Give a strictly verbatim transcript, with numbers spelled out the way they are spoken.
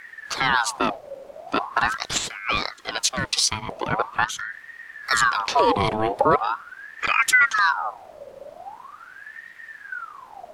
cares that, that I've been fed, and it's not just saying that the present isn't included or important.